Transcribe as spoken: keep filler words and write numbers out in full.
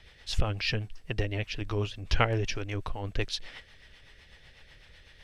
function, and then it actually goes entirely to a new context.